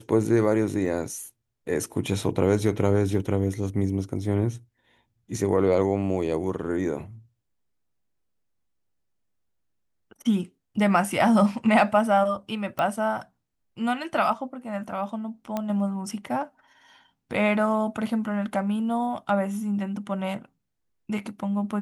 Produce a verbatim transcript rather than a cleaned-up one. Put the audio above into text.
Después de varios días, escuchas otra vez y otra vez y otra vez las mismas canciones y se vuelve algo muy aburrido. Sí, demasiado. Me ha pasado y me pasa, no en el trabajo, porque en el trabajo no ponemos música, pero por ejemplo en el camino a veces intento poner, de que pongo pues